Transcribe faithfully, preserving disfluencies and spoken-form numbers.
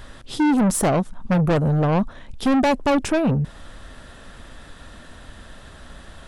He himself, my brother-in-law, came back by train.